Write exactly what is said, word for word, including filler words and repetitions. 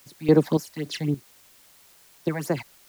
It's beautiful stitching. There was a